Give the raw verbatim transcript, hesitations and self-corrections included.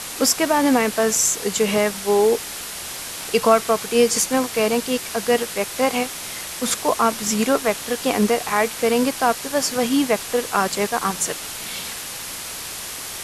उसके बाद हमारे पास जो है वो एक और प्रॉपर्टी है जिसमें वो कह रहे हैं कि अगर वेक्टर है उसको आप ज़ीरो वेक्टर के अंदर ऐड करेंगे तो आपके पास वही वेक्टर आ जाएगा आंसर।